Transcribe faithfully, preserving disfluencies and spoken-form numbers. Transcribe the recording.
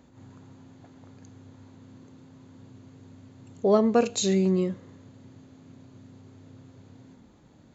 lamborghini